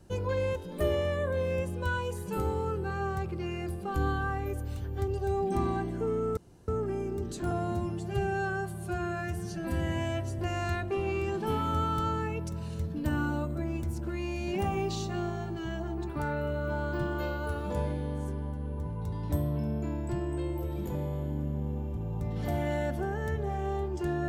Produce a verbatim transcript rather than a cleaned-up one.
With Mary's my soul magnifies, and the one who intoned the first "Let there be light" now greets creation and cries. Heaven and